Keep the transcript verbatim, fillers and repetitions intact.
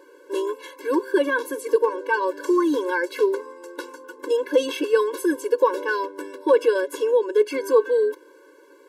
您如何让自己的广告脱颖而出？您可以使用自己的广告，或者请我们的制作部